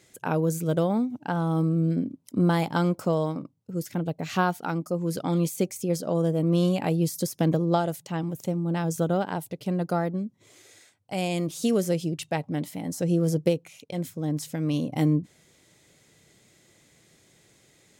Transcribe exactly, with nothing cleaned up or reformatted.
I was little. Um, my uncle, who's kind of like a half uncle, who's only six years older than me, I used to spend a lot of time with him when I was little after kindergarten. And he was a huge Batman fan, so he was a big influence for me. And